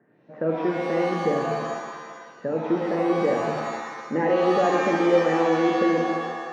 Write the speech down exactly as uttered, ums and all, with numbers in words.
Tell truth, shame, devil. Tell truth, shame, devil. Not everybody can be around when you